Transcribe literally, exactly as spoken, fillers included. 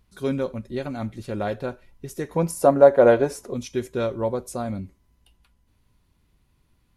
Gründer und ehrenamtlicher Leiter ist der Kunstsammler, Galerist und Stifter Robert Simon.